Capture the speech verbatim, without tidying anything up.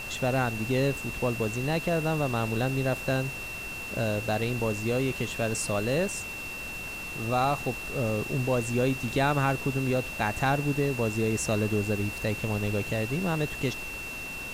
کشور همدیگه فوتبال بازی نکردن و معمولا میرفتن برای این بازی ها یک کشور ثالث و خب اون بازی های دیگه هم هر کدوم یا تو قطر بوده، بازی های سال دو هزار و هفده که ما نگاه کردیم همه تو کشور